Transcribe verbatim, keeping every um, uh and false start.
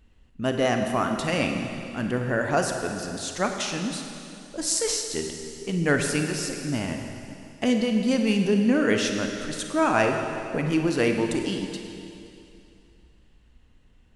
Madame Fontaine, under her husband's instructions, assisted in nursing the sick man and in giving the nourishment prescribed when he was able to eat.